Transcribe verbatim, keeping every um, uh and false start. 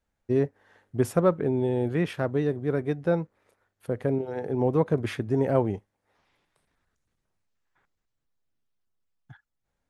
إيه، بسبب إن ليه شعبية كبيرة جدًا، فكان الموضوع كان بيشدني أوي.